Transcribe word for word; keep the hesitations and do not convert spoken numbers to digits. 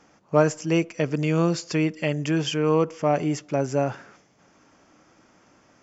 Westlake Avenue Street Andrews Road Far East Plaza